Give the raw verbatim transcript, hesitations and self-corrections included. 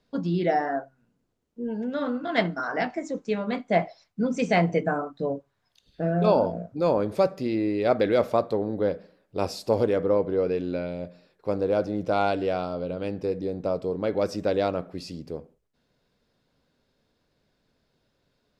devo dire, non, non è male, anche se ultimamente non si sente tanto. No, Eh, no, infatti, vabbè, lui ha fatto comunque la storia proprio del quando è arrivato in Italia, veramente è diventato ormai quasi italiano acquisito.